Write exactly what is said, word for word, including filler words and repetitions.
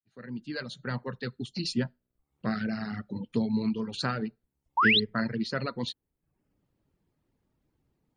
fue remitida a la Suprema Corte de Justicia para, como todo mundo lo sabe, eh, para revisar la constitución.